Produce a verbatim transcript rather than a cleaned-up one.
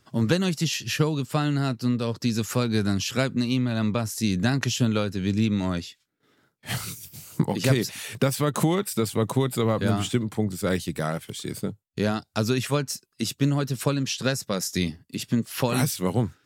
Und wenn euch die Show gefallen hat und auch diese Folge, dann schreibt eine E-Mail an Basti. Dankeschön, Leute, wir lieben euch. Okay, das war kurz, das war kurz, aber ab ja. einem bestimmten Punkt ist eigentlich egal, verstehst du? Ja, also ich wollte, ich bin heute voll im Stress, Basti. Ich bin voll... Was? Warum?